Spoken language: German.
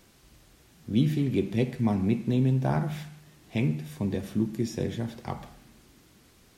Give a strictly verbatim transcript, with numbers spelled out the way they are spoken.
Wie viel Gepäck man mitnehmen darf, hängt von der Fluggesellschaft ab.